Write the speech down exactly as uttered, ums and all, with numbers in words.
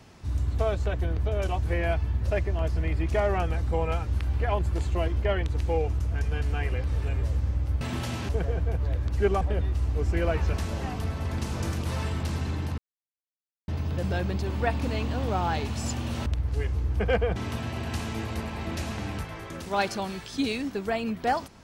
First, second and third up here, take it nice and easy, go around that corner, get onto the straight, go into fourth and then nail it. And then good luck, we'll see you later. The moment of reckoning arrives. Win. Right on cue, the rain belt